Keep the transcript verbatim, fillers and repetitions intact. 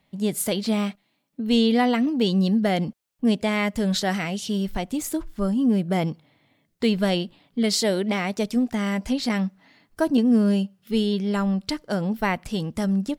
dịch xảy ra. Vì lo lắng bị nhiễm bệnh, người ta thường sợ hãi khi phải tiếp xúc với người bệnh. Tuy vậy, lịch sử đã cho chúng ta thấy rằng có những người vì lòng trắc ẩn và thiện tâm giúp